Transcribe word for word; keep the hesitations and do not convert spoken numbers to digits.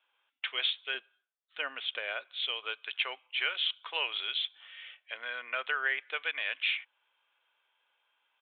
twist the thermostat so that the choke just closes, and then another eighth of an inch.